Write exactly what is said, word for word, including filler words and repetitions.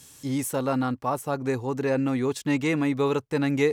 ಈ ಸಲ ನಾನ್ ಪಾಸಾಗ್ದೇ ಹೋದ್ರೆ ಅನ್ನೋ ಯೋಚ್ನೆಗೇ ಮೈ ಬೆವರತ್ತೆ ನಂಗೆ.